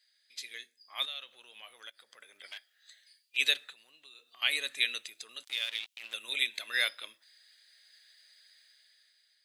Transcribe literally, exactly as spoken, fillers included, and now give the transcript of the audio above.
முயற்சிகள் ஆதாரபூர்வமாக விளக்கப்படுகின்றன. இதற்கு முன்பு ஆயிரத்தி எண்ணூற்றி தொண்ணூற்றி ஆறில் இந்த நூலின் தமிழாக்கம்